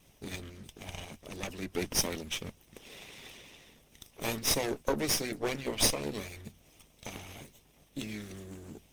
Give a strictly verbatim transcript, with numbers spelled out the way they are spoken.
in uh, a lovely big sailing ship. And so obviously when you're sailing, uh, you